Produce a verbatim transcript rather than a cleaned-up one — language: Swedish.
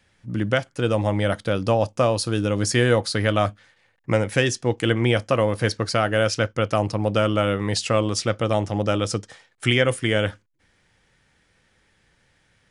blir bättre, de har mer aktuell data och så vidare. Och vi ser ju också hela, men Facebook eller Meta då, Facebooks ägare släpper ett antal modeller, Mistral släpper ett antal modeller, så att fler och fler